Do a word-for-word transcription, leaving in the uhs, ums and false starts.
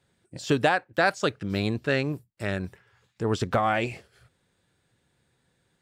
Yeah. So that that's like the main thing. And there was a guy